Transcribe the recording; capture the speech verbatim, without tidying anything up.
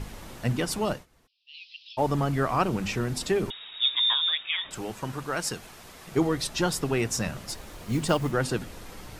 And guess what? Call them on your auto insurance too. Tool from Progressive. It works just the way it sounds. You tell Progressive,